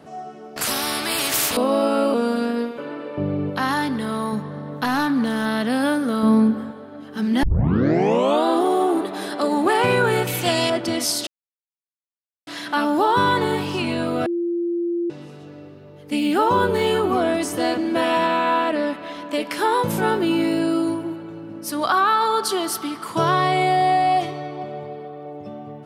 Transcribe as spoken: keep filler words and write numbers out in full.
Pull me forward. I know I'm not alone. I'm not alone. Away with their distress. I wanna hear what the only words that matter, they come from you. So I'll just be quiet.